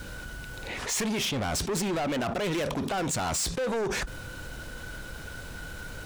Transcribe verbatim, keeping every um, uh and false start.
Srdečne vás pozývame na prehliadku tanca a spevu,